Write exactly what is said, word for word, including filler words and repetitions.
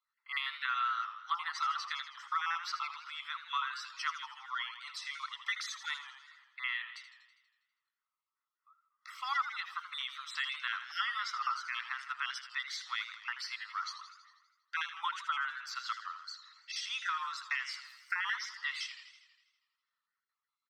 and uh, Linus Oskin grabs, I believe it was, Joe Mahori into a big swing, and far be it from me from saying that Linus Oskin has the best big swing I've seen in wrestling. But much better than Cesaro's. She goes as fast as she